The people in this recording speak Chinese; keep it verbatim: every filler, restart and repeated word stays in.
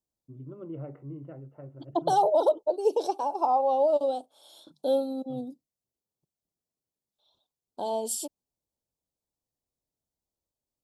你那么厉害，肯定一下就猜出来。我不厉害，好，我问问，嗯，呃，是